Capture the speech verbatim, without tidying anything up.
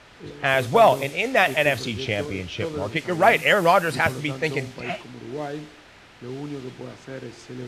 as well. And in that N F C Championship market, you're right, Aaron Rodgers has to be thinking,